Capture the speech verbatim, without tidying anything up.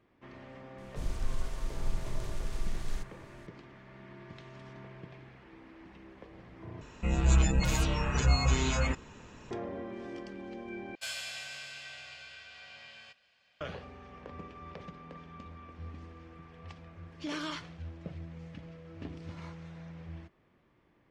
Lara.